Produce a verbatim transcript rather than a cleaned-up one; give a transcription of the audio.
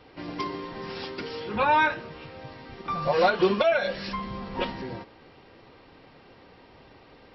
吃饭，好，来准备。